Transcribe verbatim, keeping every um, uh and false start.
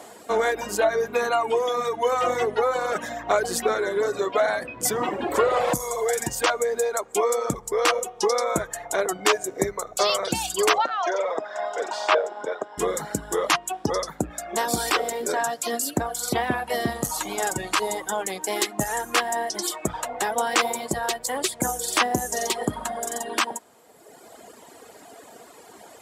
At the time that I would, would, would. I just thought that it was about to grow. At the time that I would, would, would. I don't need to in my eyes. Nowadays I just go savage. Yeah, but the only thing that matters. Nowadays I just go savage.